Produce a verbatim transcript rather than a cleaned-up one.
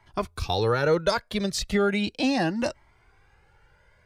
of Colorado Document Security and